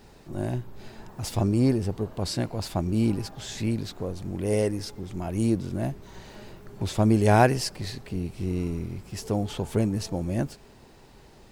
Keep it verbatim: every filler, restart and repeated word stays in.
né? As famílias, a preocupação é com as famílias, com os filhos, com as mulheres, com os maridos, né? Com os familiares que, que, que, que estão sofrendo nesse momento.